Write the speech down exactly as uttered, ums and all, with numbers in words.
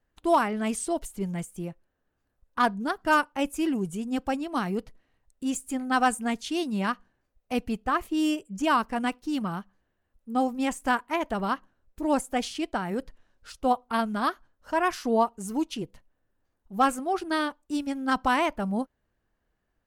интеллектуальной собственности. Однако эти люди не понимают истинного значения эпитафии диакона Кима, но вместо этого просто считают, что она хорошо звучит. Возможно, именно поэтому